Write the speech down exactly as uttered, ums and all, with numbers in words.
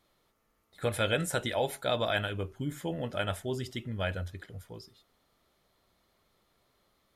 Die Konferenz hat die Aufgabe einer Überprüfung und einer vorsichtigen Weiterentwicklung vor sich.